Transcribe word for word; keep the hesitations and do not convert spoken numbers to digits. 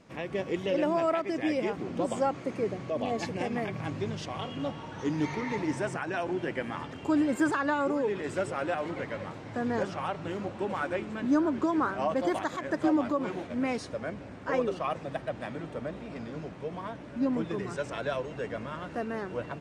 حاجه الا اللي هو راضي بيها بالظبط كده. طبعا احنا اهم حاجه عندنا شعارنا ان كل الازاز عليه عروض يا جماعه. كل الازاز عليه عروض. كل الازاز عليه عروض يا جماعه. تمام. ده شعارنا يوم الجمعه دايما. يوم الجمعه آه بتفتح حتى يوم الجمعه. ماشي تمام. هو أيوه. ده شعارنا اللي احنا بنعمله تملي ان يوم الجمعه يوم كل الجمعة. الازاز عليه عروض يا جماعه. تمام. والحمد